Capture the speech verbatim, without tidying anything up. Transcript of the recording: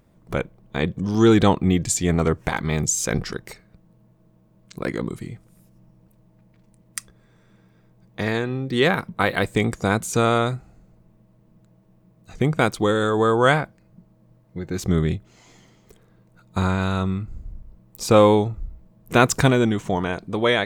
But I really don't need to see another Batman-centric Lego movie. And yeah, I, I think that's uh, I think that's where where we're at with this movie. Um, so that's kind of the new format. The way I